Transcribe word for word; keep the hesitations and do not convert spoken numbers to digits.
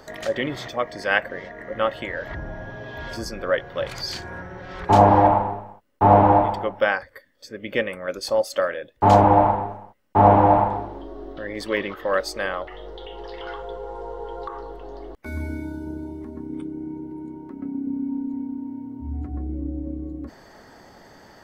I do need to talk to Zachary, but not here. This isn't the right place. I need to go back to the beginning where this all started. Where he's waiting for us now.